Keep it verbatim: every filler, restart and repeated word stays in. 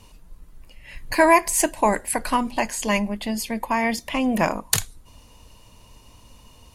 Correct support for complex languages requires Pango.